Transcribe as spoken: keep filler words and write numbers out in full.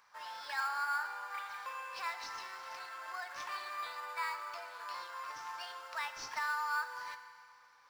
Star.